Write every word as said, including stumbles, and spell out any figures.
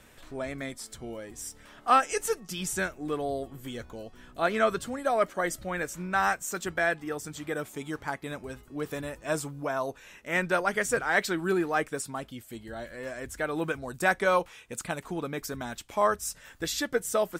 Playmates Toys. Uh, it's a decent little vehicle. Uh, you know, the twenty dollar price point, it's not such a bad deal since you get a figure packed in it with within it as well. And uh, like I said, I actually really like this Mikey figure. I, I, it's got a little bit more deco. It's kind of cool to mix and match parts. The ship itself